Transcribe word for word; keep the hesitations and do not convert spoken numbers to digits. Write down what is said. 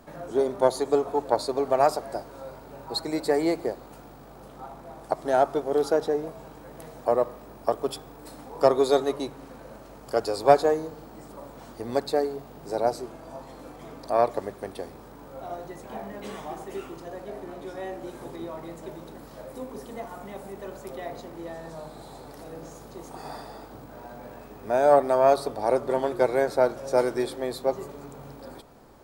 जो इम्पॉसिबल को पॉसिबल बना सकता है, उसके लिए चाहिए क्या? अपने आप पे भरोसा चाहिए और अप, और कुछ कर गुजरने की का जज्बा चाहिए, हिम्मत चाहिए ज़रा सी, और कमिटमेंट चाहिए। जैसे कि हमने अभी नवाज से भी पूछा था कि फिल्म जो है लीक हो गई ऑडियंस के बीच में, तो उसके लिए आपने अपनी तरफ से क्या एक्शन लिया है इस चीज़ के? मैं और नवाज तो भारत भ्रमण कर रहे हैं सारे सारे देश में इस वक्त।